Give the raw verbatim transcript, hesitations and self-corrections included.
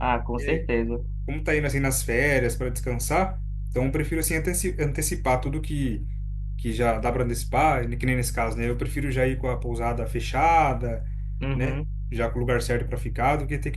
Ah, com E aí, certeza. como tá indo assim nas férias para descansar, então eu prefiro assim anteci- antecipar tudo que que já dá para antecipar, que nem nesse caso, né? Eu prefiro já ir com a pousada fechada, né? Uhum. Já com o lugar certo para ficar, do que ter